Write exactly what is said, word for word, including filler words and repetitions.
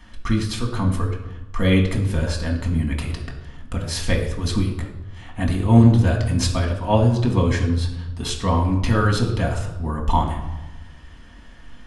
Priests for comfort prayed, confessed, and communicated, but his faith was weak, and he owned that in spite of all his devotions, the strong terrors of death were upon him.